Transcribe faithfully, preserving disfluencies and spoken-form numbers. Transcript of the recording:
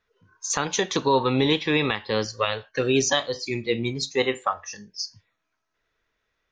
Sancho took over military matters while Theresa assumed administrative functions.